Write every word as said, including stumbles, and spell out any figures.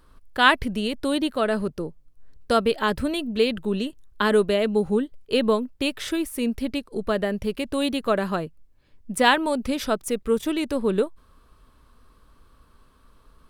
কাঠ দিয়ে তৈরি করা হত, তবে আধুনিক ব্লেডগুলি আরও ব্যয়বহুল এবং টেকসই সিন্থেটিক উপাদান থেকে তৈরি করা হয়, যার মধ্যে সবচেয়ে প্রচলিত হল।